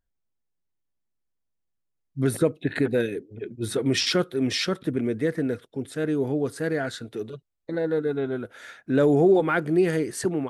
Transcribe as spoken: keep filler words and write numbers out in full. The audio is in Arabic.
بالظبط كده. بالظبط، مش شرط مش شرط بالماديات انك تكون ساري وهو ساري عشان تقدر. لا لا لا لا لا لا. لو هو معاه جنيه هيقسمه